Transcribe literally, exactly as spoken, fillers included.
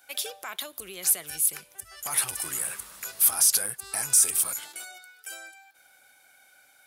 দেখি পাঠাও কুরিয়ার সার্ভিসে পাঠাও courier ফাস্টার and safer